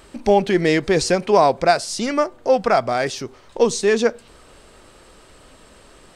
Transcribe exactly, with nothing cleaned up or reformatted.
um ponto e meio percentual para cima ou para baixo, ou seja,